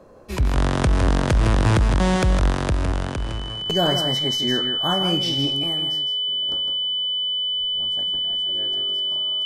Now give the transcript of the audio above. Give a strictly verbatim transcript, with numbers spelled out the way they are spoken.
Hey guys, Smash here. I'm A G and one second guys, I gotta take this call.